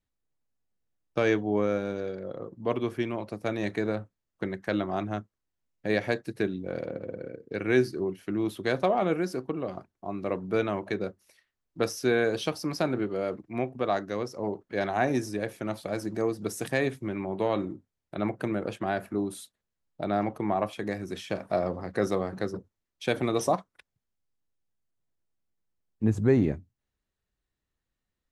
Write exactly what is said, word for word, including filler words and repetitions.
طيب، وبرضه في نقطة تانية كده ممكن نتكلم عنها. هي حتة ال- الرزق والفلوس وكده. طبعا الرزق كله عند ربنا وكده. بس الشخص مثلا اللي بيبقى مقبل على الجواز، او يعني عايز يعيش نفسه، عايز يتجوز بس خايف من موضوع ال... انا ممكن ما يبقاش معايا فلوس، انا ممكن ما اعرفش اجهز الشقة وهكذا وهكذا. شايف ان ده صح؟ نسبيا.